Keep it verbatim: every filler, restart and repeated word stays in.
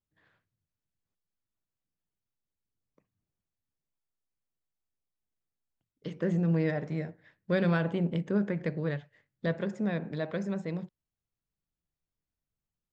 Está siendo muy divertido. Bueno, Martín, estuvo espectacular. La próxima, la próxima seguimos